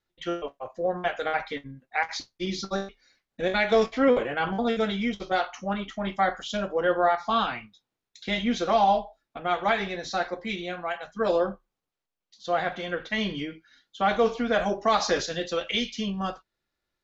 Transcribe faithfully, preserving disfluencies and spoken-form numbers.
to a format that I can access easily, and then I go through it, and I'm only going to use about twenty, twenty-five percent of whatever I find. Can't use it all. I'm not writing an encyclopedia, I'm writing a thriller, so I have to entertain you. So I go through that whole process, and it's an eighteen month